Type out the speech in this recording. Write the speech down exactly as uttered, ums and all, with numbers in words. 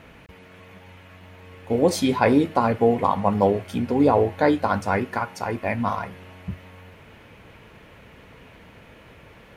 嗰次喺大埔南運路見到有雞蛋仔格仔餅賣